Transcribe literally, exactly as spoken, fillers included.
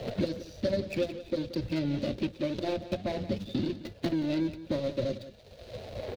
was so dreadful to him that he forgot about the heat and went forward.